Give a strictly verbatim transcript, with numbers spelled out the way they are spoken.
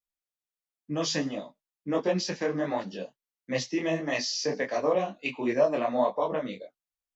No senyor, no pense fer-me monja; m'estime més ser pecadora i cuidar de la meua pobra amiga.